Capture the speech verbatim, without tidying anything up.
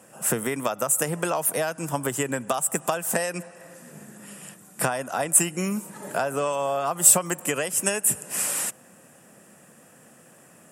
Für wen war das der Himmel auf Erden? Haben wir hier einen Basketball-Fan? Keinen einzigen. Also habe ich schon mit gerechnet.